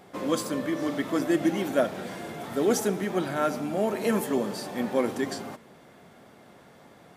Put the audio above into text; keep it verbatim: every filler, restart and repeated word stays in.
Western people, because they believe that the Western people has more influence in politics.